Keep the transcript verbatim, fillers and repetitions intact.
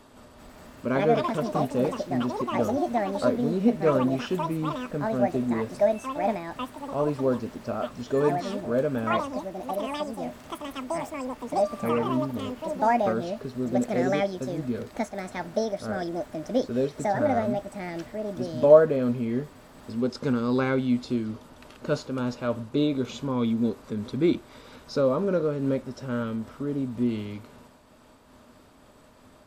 But I got a custom text and just hit done. Alright, when you hit done, you should be confronted with go ahead and spread them out. All these words at the top. Just go ahead and spread them out. Because we're going to edit it as you go. Alright, so there's the top. This bar down here is what's going to allow you to customize how big or small you want them to be. So there's the time. So I'm going to go ahead and make the time pretty big. This bar down here is what's going to allow you to customize how big or small you want them to be. So I'm going to go ahead and make the time pretty big.